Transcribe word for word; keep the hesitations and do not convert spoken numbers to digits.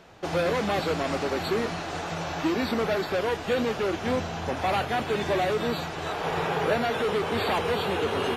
Φερό μάζεμα με το δεξί. Γυρίζει με το αριστερό. Βγαίνει ο Γεωργίου. Τον παρακάμπτει ο Νικολαίδης. Ένα και ο διετής απόσυνε το